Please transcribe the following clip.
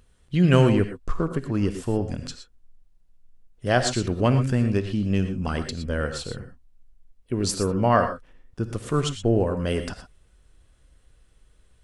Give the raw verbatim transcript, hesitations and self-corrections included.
You know you're perfectly effulgent." He asked her the one thing that he knew might embarrass her. It was the remark that the first bore made